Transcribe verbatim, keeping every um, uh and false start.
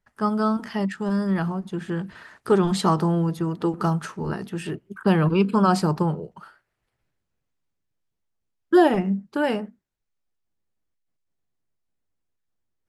刚刚开春，然后就是各种小动物就都刚出来，就是很容易碰到小动物。对对，